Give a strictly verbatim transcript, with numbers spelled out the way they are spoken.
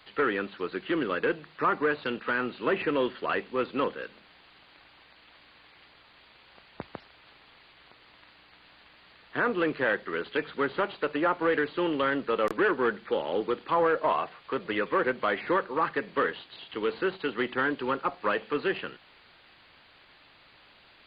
experience was accumulated, progress in translational flight was noted. Handling characteristics were such that the operator soon learned that a rearward fall with power off could be averted by short rocket bursts to assist his return to an upright position.